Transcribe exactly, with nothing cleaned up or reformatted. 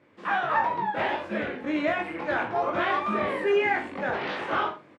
Fiesta! Siesta!